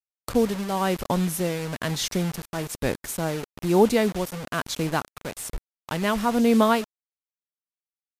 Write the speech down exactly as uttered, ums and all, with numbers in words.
recorded live on Zoom and streamed to Facebook, so the audio wasn't actually that crisp. I now have a new mic.